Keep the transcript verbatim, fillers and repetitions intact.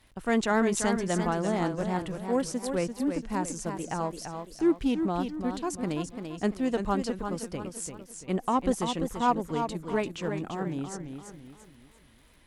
A French army sent to them by land would have to force its way through the passes of the Alps, through Piedmont, through Tuscany, and through the Pontifical States, in opposition probably to great German armies.